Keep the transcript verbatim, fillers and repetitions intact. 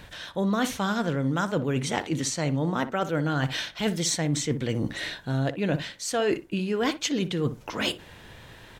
Or my father and mother were exactly the same, or my brother and I have the same sibling, uh, you know. So you actually do a great